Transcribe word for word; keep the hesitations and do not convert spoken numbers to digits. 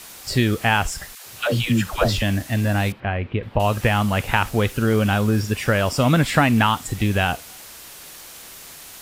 to ask a huge question, and then I, I get bogged down like halfway through and I lose the trail. So I'm going to try not to do that.